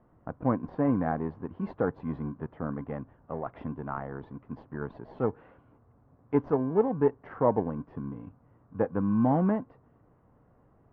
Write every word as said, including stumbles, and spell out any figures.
My point in saying that is that he starts using the term again, election deniers and conspiracists. So it's a little bit troubling to me that the moment